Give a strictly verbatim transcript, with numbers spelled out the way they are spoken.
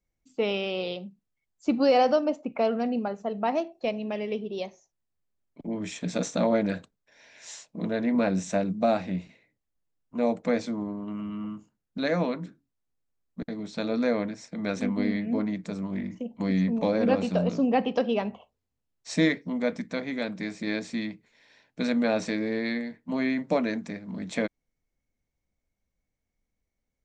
Sí. Si pudieras domesticar un animal salvaje, ¿qué animal elegirías? Uy, esa está buena. Un animal salvaje. No, pues un león. Me gustan los leones, se me hacen muy Ujú. bonitos, muy, Sí, es muy como un gatito, poderosos, es un ¿no? gatito gigante. Sí, un gatito gigante así, así, pues se me hace de- muy imponente, muy chévere.